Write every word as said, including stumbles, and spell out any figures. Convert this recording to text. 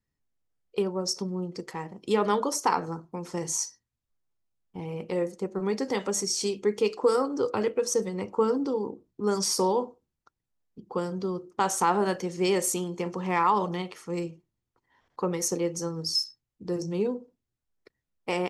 Eu gosto muito, cara. E eu não gostava, confesso. É, eu evitei por muito tempo assistir, porque quando, olha pra você ver, né? Quando lançou e quando passava na T V, assim, em tempo real, né? Que foi começo ali dos anos dois mil.